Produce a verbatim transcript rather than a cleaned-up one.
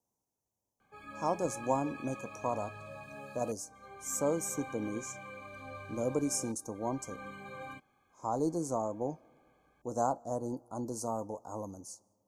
How does one make a product that is so super niche, nobody seems to want it, highly desirable, without adding undesirable elements?